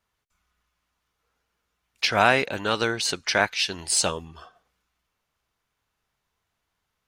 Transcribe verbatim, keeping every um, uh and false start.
Try another subtraction sum.